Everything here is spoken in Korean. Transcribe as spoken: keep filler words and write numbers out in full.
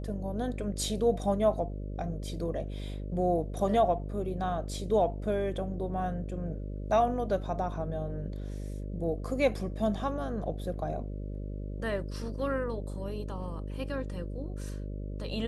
같은 거는 좀 지도 번역 어 아니 지도래. 뭐 번역 네. 어플이나 지도 어플 정도만 좀 다운로드 받아가면 뭐 크게 불편함은 없을까요? 네, 구글로 거의 다 해결되고, 네,